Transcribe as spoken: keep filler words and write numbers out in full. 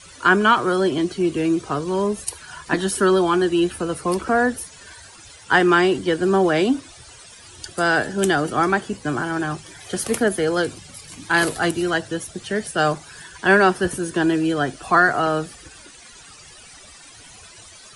I'm not really into doing puzzles. I just really wanted these for the phone cards. I might give them away, but who knows? Or I might keep them. I don't know. Just because they look, I, I do like this picture. So I don't know if this is going to be like part of